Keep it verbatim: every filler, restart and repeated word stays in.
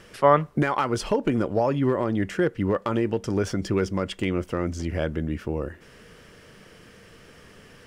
fun. Now, I was hoping that while you were on your trip, you were unable to listen to as much Game of Thrones as you had been before.